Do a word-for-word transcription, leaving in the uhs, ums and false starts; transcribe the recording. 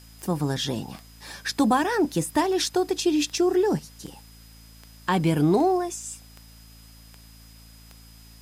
почувствовала Женя, что баранки стали что-то чересчур легкие. Обернулась